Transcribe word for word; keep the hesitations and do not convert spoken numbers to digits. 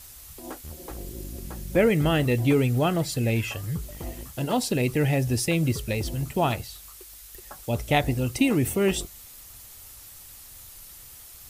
Bear in mind that during one oscillation, an oscillator has the same displacement twice. What capital T refers